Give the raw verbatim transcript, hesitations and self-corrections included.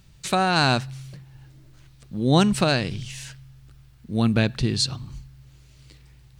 Five, one faith, one baptism.